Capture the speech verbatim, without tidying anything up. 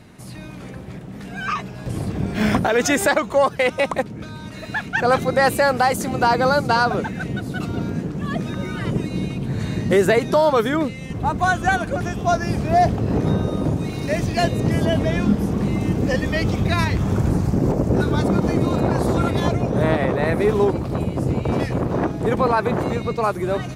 A Letícia saiu correndo. Se ela pudesse andar em cima da água, ela andava. Esse aí toma, viu? Rapaziada, como vocês podem ver, esse jet ski ele é meio... ele meio que cai. Ainda mais quando tem duas pessoas na garupa. É, ele é meio louco. Vira pro outro lado, vira pro outro lado, Guidão.